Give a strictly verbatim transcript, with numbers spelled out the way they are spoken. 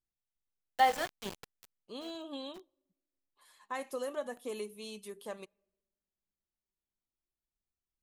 dez anos. Uhum. Ai, tu lembra daquele vídeo que a